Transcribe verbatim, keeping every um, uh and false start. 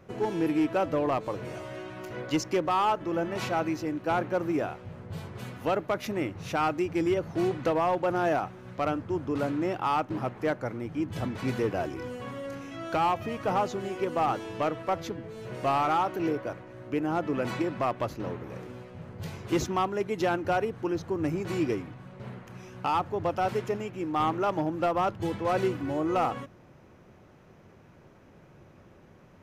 को मिर्गी का दौड़ा पड़ गया, जिसके बाद दुल्हन ने शादी से इनकार कर दिया। वर पक्ष ने शादी के लिए खूब दबाव बनाया, परंतु दुल्हन ने आत्महत्या करने की धमकी दे डाली। काफी कहासुनी के बाद वर पक्ष बारात लेकर बिना दुल्हन के वापस लौट गए। इस मामले की जानकारी पुलिस को नहीं दी गई। आपको बताते चले कि मामला मोहम्मदाबाद कोतवाली मोहल्ला